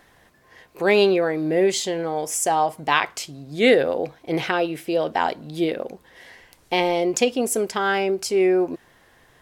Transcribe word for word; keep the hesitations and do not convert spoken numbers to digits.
bringing your emotional self back to you and how you feel about you. And taking some time to